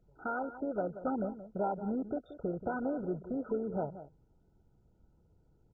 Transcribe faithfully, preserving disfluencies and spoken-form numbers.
हाल के वर्षों में राजनीतिक स्थिरता में वृद्धि हुई है।